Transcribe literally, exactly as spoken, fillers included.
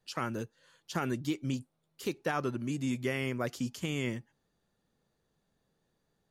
trying to trying to get me kicked out of the media game like he can.